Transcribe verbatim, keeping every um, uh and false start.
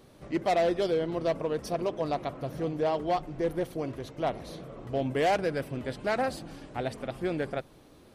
Y para ello debemos de aprovecharlo con la captación de agua desde fuentes claras. Bombear desde fuentes claras a la extracción de tratamiento.